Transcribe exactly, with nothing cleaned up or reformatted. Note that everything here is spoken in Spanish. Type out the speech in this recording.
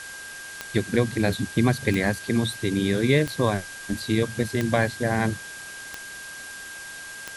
Yo creo que las últimas peleas que hemos tenido y eso han, han sido pues en base a